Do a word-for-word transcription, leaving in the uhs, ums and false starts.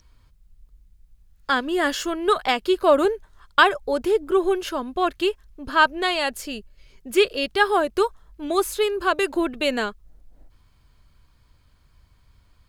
আমি আসন্ন একিকরণ আর অধিগ্রহণ সম্পর্কে ভাবনায় আছি যে এটা হয়তো মসৃণভাবে ঘটবে না।